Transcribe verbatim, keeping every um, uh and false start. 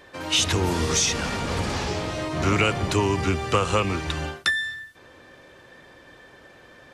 人を失うブラッド・オブ・バハムート。